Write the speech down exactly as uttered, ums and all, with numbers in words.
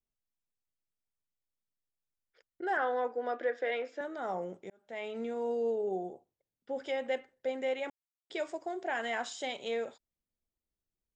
Não, alguma preferência não. Eu tenho. Porque dependeria do que eu for comprar, né? A Shein, eu...